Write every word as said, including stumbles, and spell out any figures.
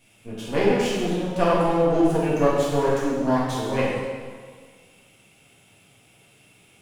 It's maybe she was in the telephone booth in a drugstore two blocks away.